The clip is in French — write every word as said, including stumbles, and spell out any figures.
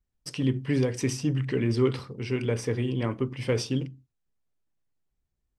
qu'il est plus accessible que les autres jeux de la série. Il est un peu plus facile.